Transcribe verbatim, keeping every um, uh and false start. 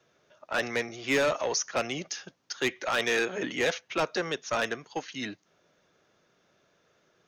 Ein Menhir aus Granit trägt eine Reliefplatte mit seinem Profil.